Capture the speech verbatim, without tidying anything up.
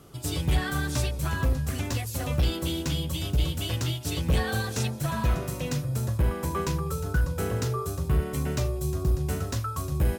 지고 싶어 그게 소리디디디디디디 지고 싶어